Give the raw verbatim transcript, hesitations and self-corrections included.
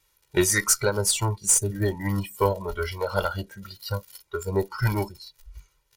Les exclamations qui saluaient l'uniforme de général républicain devenaient plus nourries.